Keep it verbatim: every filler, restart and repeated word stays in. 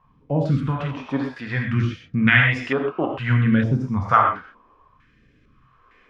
осемстотин четиридесет и един души, най-ниският от юни месец насам.